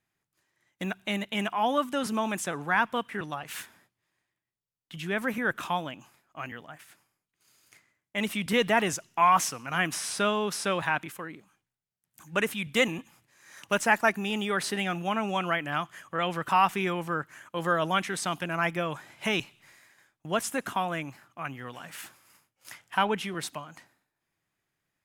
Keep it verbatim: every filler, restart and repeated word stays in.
In, in, in all of those moments that wrap up your life, did you ever hear a calling on your life? And if you did, that is awesome, and I am so, so happy for you. But if you didn't, let's act like me and you are sitting on one-on-one right now, or over coffee, over, over a lunch or something, and I go, hey, what's the calling on your life? How would you respond?